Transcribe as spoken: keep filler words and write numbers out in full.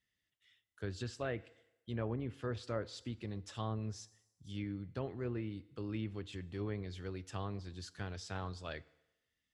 Because just like, you know, when you first start speaking in tongues, you don't really believe what you're doing is really tongues. It just kind of sounds like